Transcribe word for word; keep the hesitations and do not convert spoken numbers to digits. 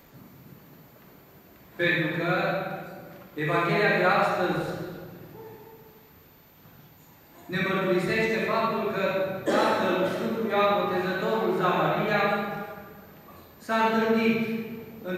Pentru că Evanghelia de astăzi ne mărturisește faptul că Tatăl Sfântul Ioan Botezătorul Zamaria s-a întâlnit